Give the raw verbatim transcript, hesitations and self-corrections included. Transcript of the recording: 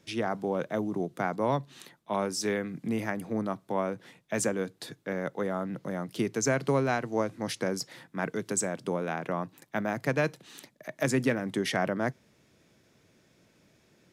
Ázsiából Európába, az néhány hónappal ezelőtt olyan, olyan kétezer dollár volt, most ez már ötezer dollárra emelkedett. Ez egy jelentős áremelkedés.